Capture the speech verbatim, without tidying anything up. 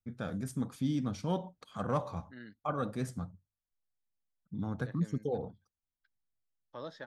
انت جسمك فيه نشاط، حركها. امم. حرك جسمك، ما تاكلش لكن وتقعد. خلاص يا